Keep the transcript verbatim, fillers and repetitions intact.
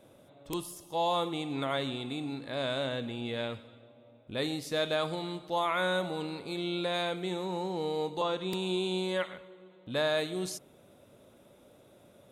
تسقى من عين آنية ليس لهم طعام إلا من ضريع لا يسقى